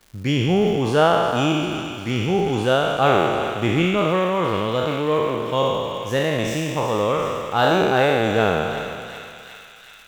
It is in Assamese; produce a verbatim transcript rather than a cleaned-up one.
বিহু পূজা, ঈদ, বিহু পূজা আৰু বিভিন্ন ধৰণৰ জনজাতিবোৰৰ উৎসৱ যেনে মিচিংসকলৰ আলি আয়ে লৃগাং।